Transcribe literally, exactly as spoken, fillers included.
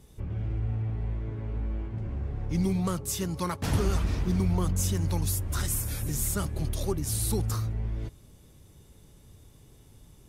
Ils nous maintiennent dans la peur, ils nous maintiennent dans le stress, les uns contre les autres.